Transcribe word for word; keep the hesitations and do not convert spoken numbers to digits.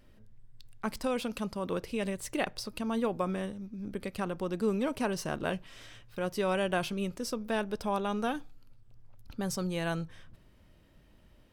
aktör som kan ta då ett helhetsgrepp, så kan man jobba med, brukar kalla både gungor och karuseller, för att göra det där som inte är så välbetalande men som ger en